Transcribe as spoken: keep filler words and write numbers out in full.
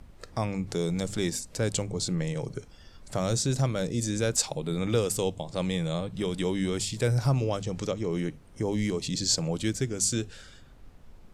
on 的 Netflix 在中国是没有的，反而是他们一直在炒的那热搜榜上面，然后有鱿鱼游戏，但是他们完全不知道鱿鱼鱿鱼游戏是什么。我觉得这个是